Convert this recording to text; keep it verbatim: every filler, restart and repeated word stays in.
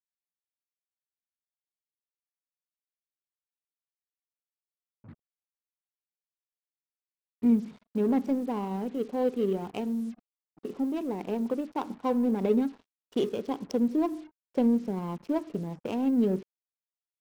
Ừm, nếu mà chân giò ấy thì thôi thì, ờ, em chị không biết là em có biết chọn không nhưng mà đây nhá, chị sẽ chọn chân trước. Chân giò trước thì nó sẽ nhiều